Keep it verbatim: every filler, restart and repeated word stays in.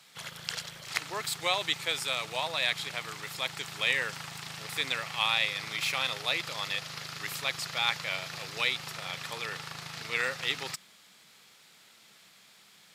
It works well because uh, walleye actually have a reflective layer within their eye, and we shine a light on it, reflects back a, a white uh, color, and we're able to